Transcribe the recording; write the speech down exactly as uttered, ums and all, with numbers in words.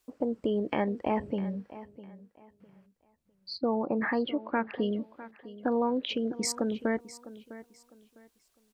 contain and ethane. So in hydrocracking, the long chain is converted